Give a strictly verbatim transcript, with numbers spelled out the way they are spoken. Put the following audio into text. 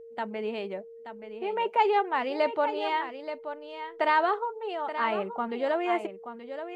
también dije yo. También dije y me cayó mal y le ponía, y le ponía trabajo mío trabajo a él. Cuando yo lo vi decir, cuando yo lo vi